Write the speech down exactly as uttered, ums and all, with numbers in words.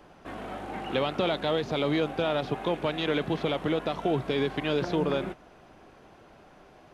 Levantó la cabeza, lo vio entrar a su compañero, le puso la pelota justa y definió de zurda.